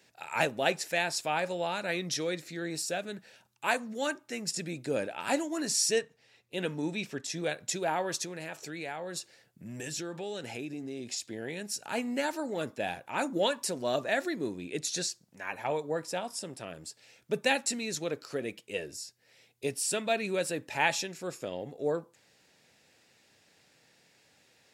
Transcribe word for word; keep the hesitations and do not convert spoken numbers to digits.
I liked Fast Five a lot. I enjoyed Furious Seven. I want things to be good. I don't want to sit in a movie for two two hours, two and a half, three hours, miserable and hating the experience. I never want that. I want to love every movie. It's just not how it works out sometimes. But that to me is what a critic is. It's somebody who has a passion for film, or